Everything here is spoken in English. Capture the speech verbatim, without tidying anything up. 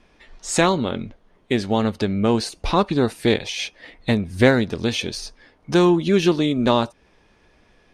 Salmon is one of the most popular fish and very delicious, though usually not